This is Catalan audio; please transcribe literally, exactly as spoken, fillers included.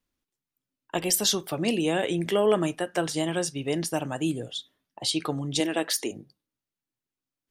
Aquesta subfamília inclou la meitat dels gèneres vivents d'armadillos, així com un gènere extint.